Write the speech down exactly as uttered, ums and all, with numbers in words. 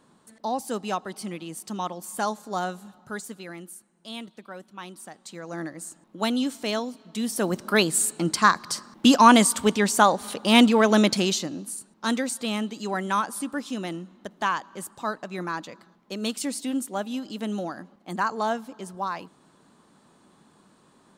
also be opportunities to model self-love, perseverance, and the growth mindset to your learners. When you fail, do so with grace and tact. Be honest with yourself and your limitations. Understand that you are not superhuman, but that is part of your magic. It makes your students love you even more, and that love is why